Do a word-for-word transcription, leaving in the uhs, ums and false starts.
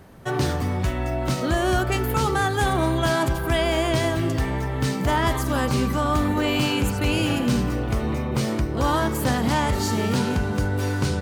Looking for my long lost friend, that's what you've always been. What's that hat shade?